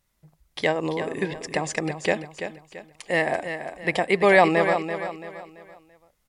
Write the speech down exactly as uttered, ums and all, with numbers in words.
jag nog ut ganska mycket. Eh, det kan, I början när jag var,